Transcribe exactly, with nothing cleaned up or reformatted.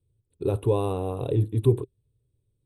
la tua, il, il tuo